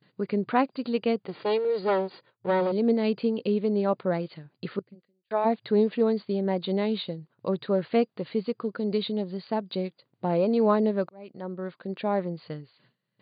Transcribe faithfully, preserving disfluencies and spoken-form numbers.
We can practically get the same results while eliminating even the operator, if we can contrive to influence the imagination or to affect the physical condition of the subject by any one of a great number of contrivances.